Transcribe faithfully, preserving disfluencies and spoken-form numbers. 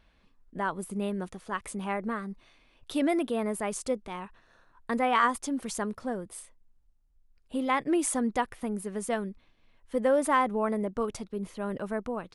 that was the name of the flaxen-haired man, came in again as I stood there, and I asked him for some clothes. He lent me some duck things of his own, for those I had worn in the boat had been thrown overboard.